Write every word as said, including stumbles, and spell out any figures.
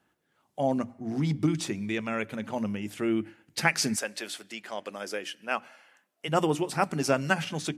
on rebooting the American economy through tax incentives for decarbonization. Now, in other words, what's happened is our national security